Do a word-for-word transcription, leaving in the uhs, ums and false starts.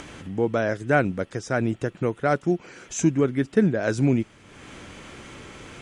بۆ بایەخدان بە کەسانی تەکنۆکرات و سوودوەرگرتن لە ئەزموونی